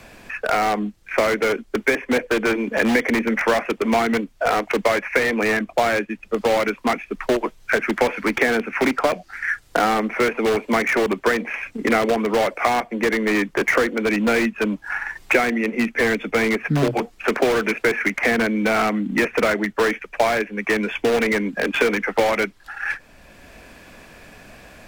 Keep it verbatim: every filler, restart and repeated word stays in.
Um, so the, the best method and, and mechanism for us at the moment um, for both family and players is to provide as much support as we possibly can as a footy club. Um, first of all, to make sure that Brent's, you know, on the right path and getting the, the treatment that he needs, and Jamie and his parents are being as support, supported as best we can. And um, yesterday we briefed the players, and again this morning, and, and certainly provided